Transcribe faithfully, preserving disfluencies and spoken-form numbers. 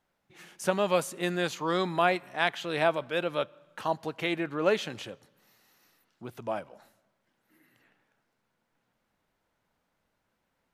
Some of us in this room might actually have a bit of a complicated relationship with the Bible.